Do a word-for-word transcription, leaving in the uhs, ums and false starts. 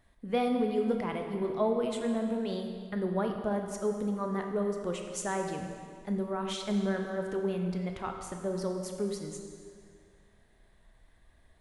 Then when you look at it, you will always remember me, and the white buds opening on that rose bush beside you, and the rush and murmur of the wind in the tops of those old spruces.